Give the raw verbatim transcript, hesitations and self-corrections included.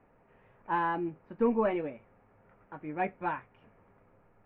Um, so don't go anywhere. I'll be right back.